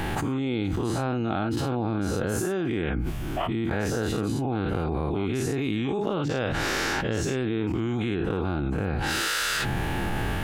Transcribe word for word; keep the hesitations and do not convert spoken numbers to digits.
군이 부산 안창호하면서 에스엘비엠 이 배달 전통회라고 하고 이게 세계 일곱 번째 에스엘비엠 물기라고 하는데